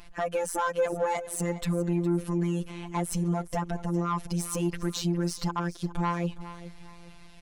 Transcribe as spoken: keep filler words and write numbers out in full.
I guess I'll get wet, said Toby ruefully, as he looked up at the lofty seat which he was to occupy.